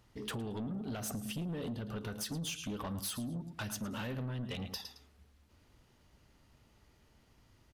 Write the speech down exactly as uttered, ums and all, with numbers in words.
Lektoren lassen viel mehr Interpretationsspielraum zu, als man allgemein denkt.